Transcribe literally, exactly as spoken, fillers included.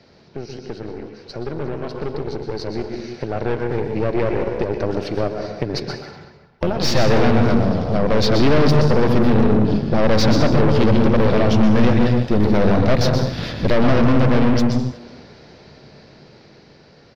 Eso sí que es lo mismo. Saldremos lo más pronto que se puede salir en la red diaria de, de alta velocidad en España. Se adelanta la hora de salida, está por definir la hora exacta, pero lógicamente para llegar a las nueve y media tiene que adelantarse. Era una demanda que habíamos